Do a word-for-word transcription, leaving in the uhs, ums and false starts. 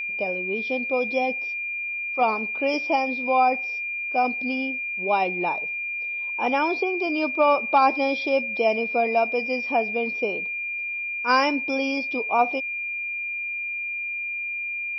television projects from Chris Hemsworth's company Wildlife. Announcing the new pro- partnership, Jennifer Lopez's husband said, "I am pleased to officially